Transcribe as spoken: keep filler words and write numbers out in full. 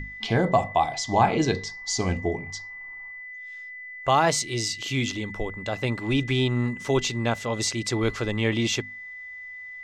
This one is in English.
care about bias? Why is it so important? Bias is hugely important. I think we've been fortunate enough, obviously, to work for the Neuro Leadership